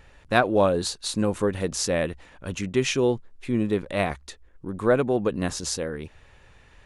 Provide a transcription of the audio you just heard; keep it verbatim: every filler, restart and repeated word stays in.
That was, Snowford had said, a judicial, punitive act, regrettable but necessary.